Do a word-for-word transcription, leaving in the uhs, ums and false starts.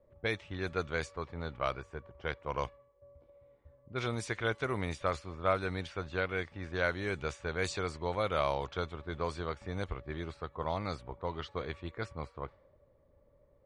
pet hiljada dvesta dvadeset četiri. Državni sekretar u Ministarstvu zdravlja Mirsad Đerlek izjavio je da se već razgovara o četvrtoj dozi vakcine protiv virusa korona zbog toga što efikasnost vakcine